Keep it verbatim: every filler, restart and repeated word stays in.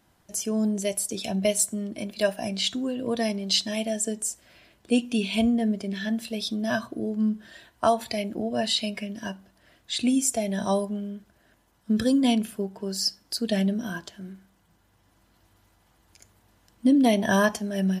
Setz dich am besten entweder auf einen Stuhl oder in den Schneidersitz. Leg die Hände mit den Handflächen nach oben auf deinen Oberschenkeln ab. Schließ deine Augen und bring deinen Fokus zu deinem Atem. Nimm deinen Atem einmal